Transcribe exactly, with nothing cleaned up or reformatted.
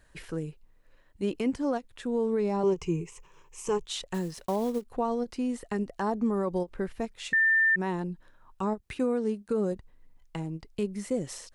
Briefly, the intellectual realities, such as all the qualities and admirable perfection of man, are purely good and exist.